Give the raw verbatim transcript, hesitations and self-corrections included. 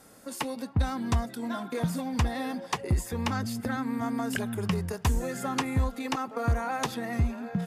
Eu sou de cama, tu não queres um meme. Isso é mais drama, mas acredita, tu és a minha última paragem.